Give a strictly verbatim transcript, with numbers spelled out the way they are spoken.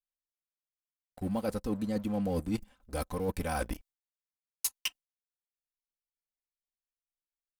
kuma gatatũ nginya Jumamothi ngakorwo kĩrathi.